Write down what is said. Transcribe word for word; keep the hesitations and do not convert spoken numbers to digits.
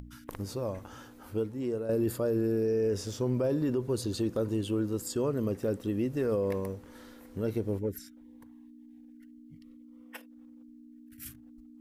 Non so, per dire, li fai, se sono belli dopo se ricevi tante visualizzazioni, metti altri video, non è che per forza.